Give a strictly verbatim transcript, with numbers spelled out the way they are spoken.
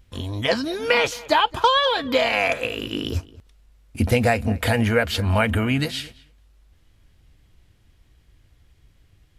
Kind of messed up holiday. You think I can conjure up some margaritas?